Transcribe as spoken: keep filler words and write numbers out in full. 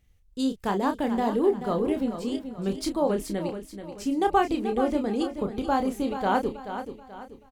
ఈ కళాఖండాలు గౌరవించి మెచ్చుకోవలసినవి, చిన్నపాటి వినోదమని కొట్టిపారేసేవి కాదు.